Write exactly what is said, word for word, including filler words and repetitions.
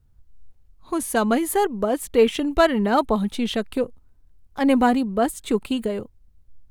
હું સમયસર bus station પર ન પહોંચી શક્યો અને મારી બસ ચૂકી ગયો.